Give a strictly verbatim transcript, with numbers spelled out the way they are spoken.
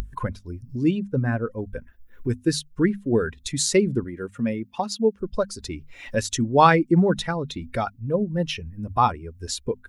Consequently, leave the matter open, with this brief word to save the reader from a possible perplexity as to why immortality got no mention in the body of this book.